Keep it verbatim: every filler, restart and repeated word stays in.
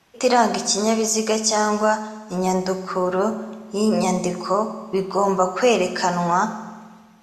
iranga ikinyabiziga cyangwa inyandukuro y'inyandiko bigomba kwerekanwa